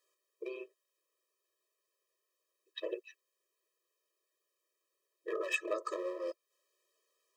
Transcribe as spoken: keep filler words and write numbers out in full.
Eu acho bacana.